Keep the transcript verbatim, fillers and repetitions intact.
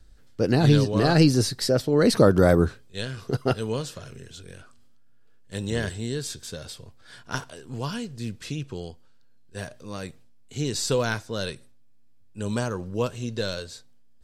But now you he's now he's a successful race car driver. Yeah, it was five years ago. And, yeah, he is successful. I, why do people that, like, he is so athletic, no matter what he does,